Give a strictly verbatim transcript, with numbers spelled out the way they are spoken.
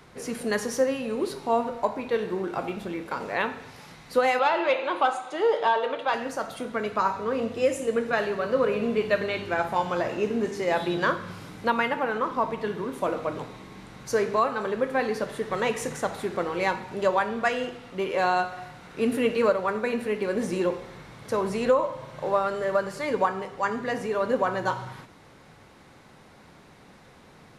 If necessary, use Hospital rule அப்படினு சொல்லிருக்காங்க. So evaluate na first uh, limit value substitute பண்ணி பார்க்கணும். In case limit value வந்து ஒரு indeterminate formula இருந்துச்சு அப்படினா நம்ம என்ன பண்ணனும்? Hospital rule follow பண்ணனும். So இப்போ நம்ம limit value substitute பண்ணா x க்கு substitute பண்ணோம் இல்லையா? இங்க one by uh, infinity வரும். one by infinity வந்து zero. So zero வந்து வந்துச்சுனா இது one. one plus zero வந்து one தான்.